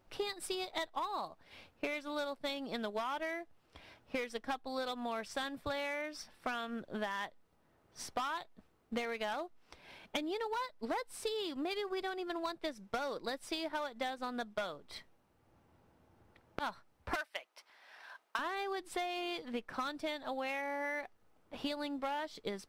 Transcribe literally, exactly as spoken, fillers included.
Can't see it at all. Here's a little thing in the water. Here's a couple little more sun flares from that spot. There we go. And you know what? Let's see. Maybe we don't even want this boat. Let's see how it does on the boat. Oh, perfect. I would say the content aware healing brush is